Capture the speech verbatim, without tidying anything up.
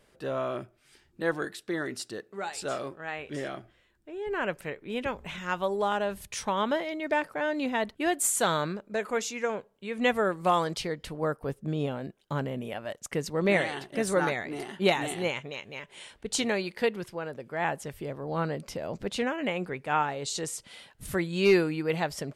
uh, never experienced it. Right. So, right. Yeah. You're not a, you don't have a lot of trauma in your background. You had, you had some, but of course you don't, you've never volunteered to work with me on, on any of it because we're married, because nah, we're not, married. Nah, yes. Nah. nah, nah, nah. But you know, you could with one of the grads if you ever wanted to, but you're not an angry guy. It's just for you, you would have some